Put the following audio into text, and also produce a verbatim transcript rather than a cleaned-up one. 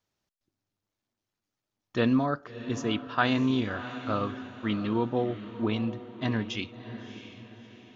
Denmark is a pioneer of renewable wind energy.